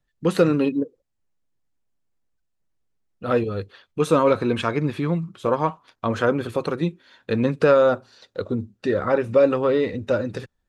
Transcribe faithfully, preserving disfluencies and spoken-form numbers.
بص انا م- ايوه ايوه. بص انا هقول لك اللي مش عاجبني فيهم بصراحه، او مش عاجبني في الفتره دي، ان انت كنت عارف بقى اللي هو ايه، انت انت